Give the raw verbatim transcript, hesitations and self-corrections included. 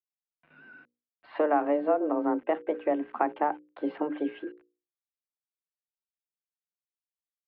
Cela résonne dans un perpétuel fracas qui s'amplifie.